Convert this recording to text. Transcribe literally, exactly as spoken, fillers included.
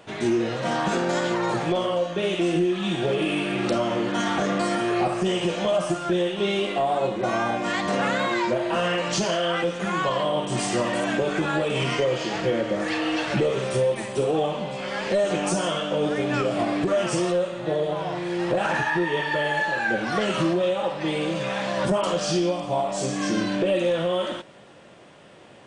Come on, baby, who you waiting on? I think it must have been me all along. But I ain't trying to come on too strong. But the way you brush your hair back, looking toward the door, every time I open your heart breaks a little more. I could be a man that make you wait on me. Promise you a heart so true, begging honey.